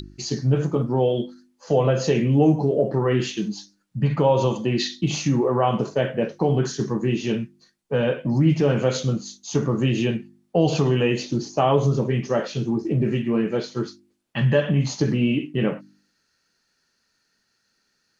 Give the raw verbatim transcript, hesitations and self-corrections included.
significant role for, let's say, local operations because of this issue around the fact that conduct supervision, uh, retail investments supervision also relates to thousands of interactions with individual investors. And that needs to be, you know,